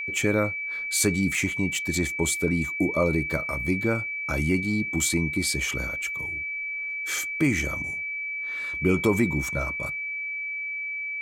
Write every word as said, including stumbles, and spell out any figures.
večera sedí všichni čtyři v postelích u Alrika a Viga a jedí pusinky se šlehačkou. V pyžamu. Byl to Vigův nápad.